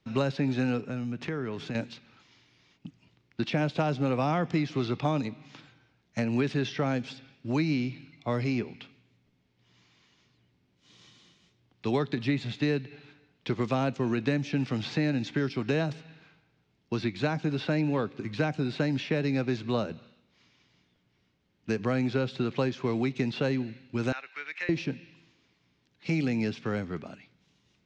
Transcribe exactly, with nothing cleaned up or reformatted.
blessings in a, in a material sense. The chastisement of our peace was upon him, and with his stripes we are healed. The work that Jesus did to provide for redemption from sin and spiritual death was exactly the same work, exactly the same shedding of his blood that brings us to the place where we can say without equivocation, healing is for everybody.